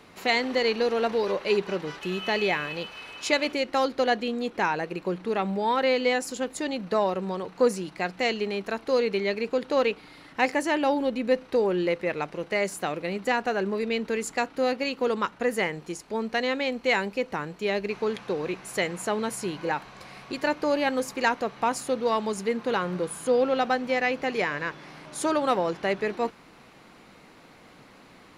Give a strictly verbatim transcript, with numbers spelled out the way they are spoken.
difendere il loro lavoro e i prodotti italiani. Ci avete tolto la dignità, l'agricoltura muore e le associazioni dormono. Così cartelli nei trattori degli agricoltori al casello uno di Bettolle per la protesta organizzata dal Movimento Riscatto Agricolo, ma presenti spontaneamente anche tanti agricoltori senza una sigla. I trattori hanno sfilato a passo d'uomo sventolando solo la bandiera italiana, solo una volta e per poco